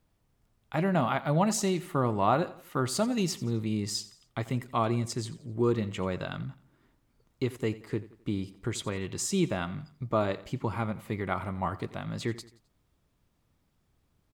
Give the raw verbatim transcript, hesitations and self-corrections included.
I don't know. I, I want to say for a lot, of, for some of these movies, I think audiences would enjoy them if they could be persuaded to see them, but people haven't figured out how to market them. As you're t-